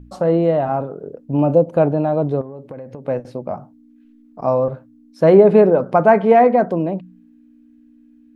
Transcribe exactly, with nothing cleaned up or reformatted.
सही है यार, मदद कर देना अगर जरूरत पड़े तो पैसों का। और सही है फिर, पता किया है क्या तुमने?